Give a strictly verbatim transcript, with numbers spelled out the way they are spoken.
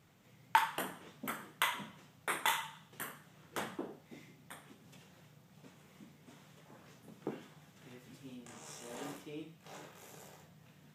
fifteen, seventeen.